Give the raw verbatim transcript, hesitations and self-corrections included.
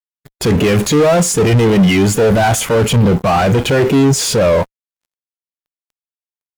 to give to us. They didn't even use their vast fortune to buy the turkeys, so